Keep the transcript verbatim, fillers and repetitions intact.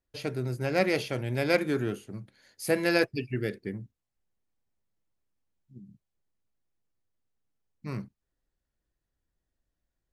yaşadığınız neler yaşanıyor, neler görüyorsun? Sen neler tecrübe ettin? Hı.